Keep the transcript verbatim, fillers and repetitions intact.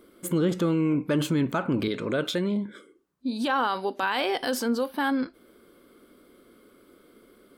in Richtung Benjamin Button geht, oder Jenny? Ja, wobei es insofern